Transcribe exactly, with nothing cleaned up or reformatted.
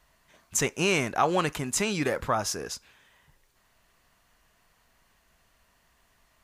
to end. I want to continue that process.